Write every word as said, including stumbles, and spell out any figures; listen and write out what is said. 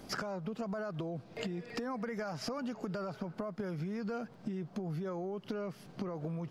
do trabalhador, que tem a obrigação de cuidar da sua própria vida e, por via outra, por algum motivo,